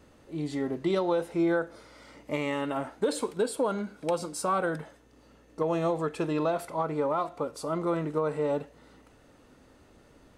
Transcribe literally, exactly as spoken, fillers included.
easier to deal with here. And uh, this, this one wasn't soldered going over to the left audio output, so I'm going to go ahead